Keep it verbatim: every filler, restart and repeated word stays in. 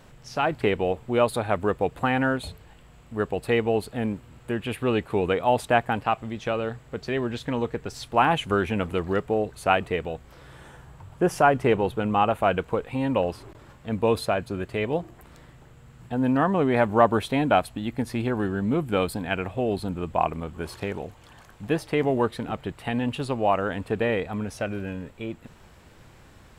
Side table, we also have Ripple planners, Ripple tables, and they're just really cool. They all stack on top of each other, but today we're just going to look at the Splash version of the Ripple side table. This side table has been modified to put handles in both sides of the table. And then normally we have rubber standoffs, but you can see here we removed those and added holes into the bottom of this table. This table works in up to ten inches of water, and today I'm going to set it in an eight.